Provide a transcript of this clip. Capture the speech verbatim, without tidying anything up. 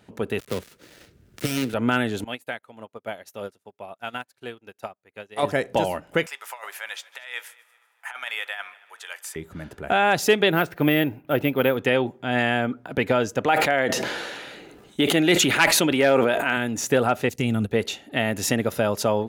with this stuff, teams and managers might start coming up with better styles of football, and that's including the top because it okay, is boring. Just quickly before we finish, Dave, how many of them would you like to see come into play? Uh, Sin-bin has to come in, I think, without a doubt, um, because the black card, you can literally hack somebody out of it and still have fifteen on the pitch and uh, the cynical foul. So